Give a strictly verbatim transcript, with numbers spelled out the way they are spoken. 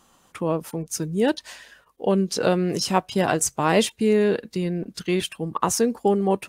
funktioniert. Und ähm, ich habe hier als Beispiel den Drehstrom-Asynchron-Motor